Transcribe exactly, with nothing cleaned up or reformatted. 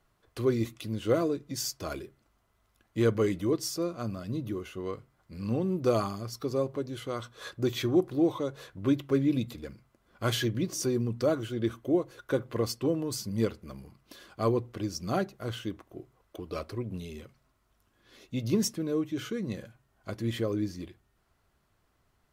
твоих кинжала из стали. И обойдется она недешево. Ну да, сказал падишах, до чего плохо быть повелителем. Ошибиться ему так же легко, как простому смертному. А вот признать ошибку куда труднее. Единственное утешение, отвечал визирь,